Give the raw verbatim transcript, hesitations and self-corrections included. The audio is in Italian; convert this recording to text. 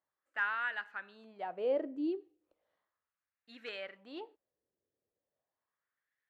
sta la famiglia Verdi, i Verdi,